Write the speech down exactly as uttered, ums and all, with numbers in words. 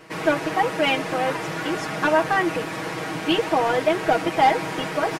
Tropical rainforests in our country. We call them tropical because